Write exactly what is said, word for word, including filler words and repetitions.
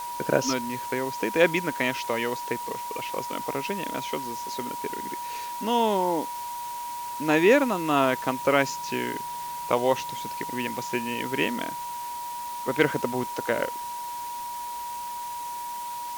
как раз. Ну, не Iowa State. И обидно, конечно, что Iowa State тоже подошла с двумя поражениями, а счет особенно первой игры. Ну, наверное, на контрасте того, что все-таки мы видим в последнее время, во-первых, это будет такая